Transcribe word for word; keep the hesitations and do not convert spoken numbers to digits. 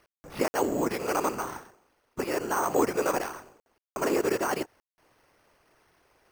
ഒരുങ്ങണമെന്ന്. നാം ഒരുങ്ങുന്നവനാ. നമ്മൾ ഏതൊരു കാര്യം